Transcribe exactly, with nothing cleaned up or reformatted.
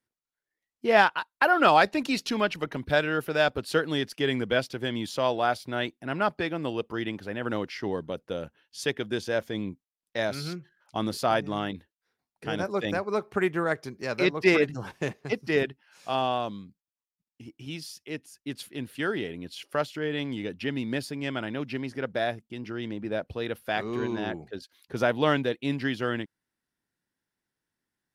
Yeah, I, I don't know. I think he's too much of a competitor for that, but certainly it's getting the best of him. You saw last night, and I'm not big on the lip reading because I never know it's sure, but the sick of this effing S mm-hmm. on the sideline yeah. kind yeah, that of looked, thing. That would look pretty direct. And, yeah, that it did. It did. Um, he's it's it's infuriating. It's frustrating. You got Jimmy missing him, and I know Jimmy's got a back injury. Maybe that played a factor Ooh. in that because because I've learned that injuries are an